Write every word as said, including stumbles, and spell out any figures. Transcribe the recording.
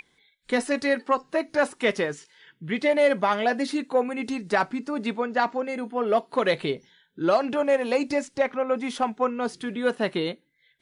ক্যাসেটের প্রত্যেকটা স্কেচেস ব্রিটেনের বাংলাদেশি কমিউনিটির যাপিত জীবনযাপনের উপর লক্ষ্য রেখে লন্ডনের লেটেস্ট টেকনোলজি সম্পন্ন স্টুডিও থেকে